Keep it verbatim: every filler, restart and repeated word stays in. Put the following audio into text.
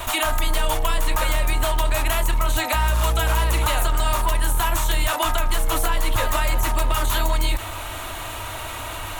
Херят меня у патика, я видел много грязи, прожигаю будто ратики. Со мной уходят старшие, я будто в детском садике. Твои типы бомжи, у них